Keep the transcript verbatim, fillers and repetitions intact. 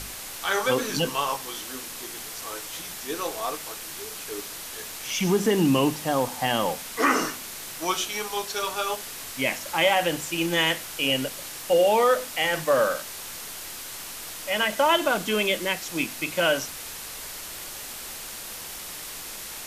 I remember so, his mom was really big at the time. She did a lot of fucking game shows. She was in Motel Hell. Was she in Motel Hell? Yes, I haven't seen that in forever. And I thought about doing it next week because